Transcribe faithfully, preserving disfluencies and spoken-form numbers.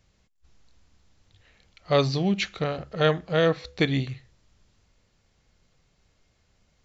озвучка эм эф три